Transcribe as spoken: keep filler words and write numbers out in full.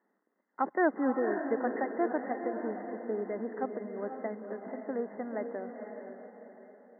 After a few days, the contractor contacted him to say that his company would send a cancellation letter.